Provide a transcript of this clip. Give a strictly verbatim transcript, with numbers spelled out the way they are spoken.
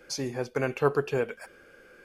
has been interpreted